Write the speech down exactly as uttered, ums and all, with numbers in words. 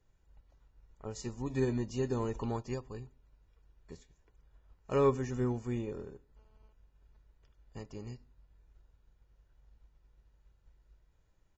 Alors c'est vous de me dire dans les commentaires après. Qu'est-ce que... Alors je vais ouvrir euh, Internet.